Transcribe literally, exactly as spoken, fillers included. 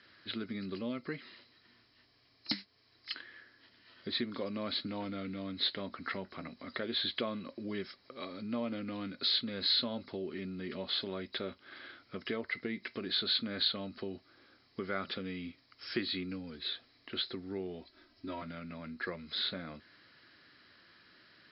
is living in the library. It's even got a nice nine oh nine style control panel. Okay, this is done with a nine oh nine snare sample in the oscillator of the Ultrabeat, but it's a snare sample without any fizzy noise, just the raw nine oh nine drum sound.